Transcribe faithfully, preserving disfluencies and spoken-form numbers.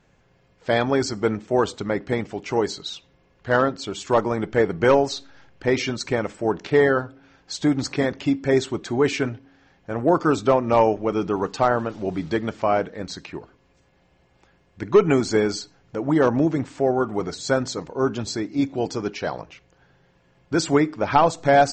Families have been forced to make painful choices. Parents are struggling to pay the bills, patients can't afford care, students can't keep pace with tuition, and workers don't know whether their retirement will be dignified and secure. The good news is that we are moving forward with a sense of urgency equal to the challenge. This week, the House passed